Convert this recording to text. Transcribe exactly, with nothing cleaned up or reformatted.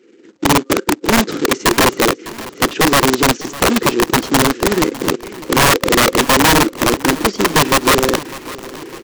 Donc, contre, et c'est cette chose d'allusion au système que je vais continuer à faire, et, et, et, et, et, et, et, et, et, et, et, et, et, et,